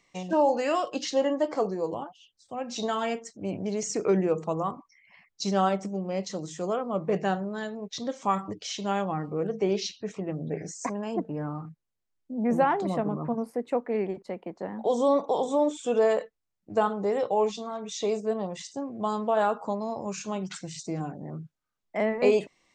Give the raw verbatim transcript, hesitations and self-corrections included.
Ne oluyor? İçlerinde kalıyorlar. Sonra cinayet, birisi ölüyor falan. Cinayeti bulmaya çalışıyorlar ama bedenlerin içinde farklı kişiler var böyle. Değişik bir filmdi. İsmi neydi ya? Güzelmiş ama adını. Konusu çok ilgi çekici. Uzun uzun süreden beri orijinal bir şey izlememiştim. Ben bayağı konu hoşuma gitmişti yani. Evet. E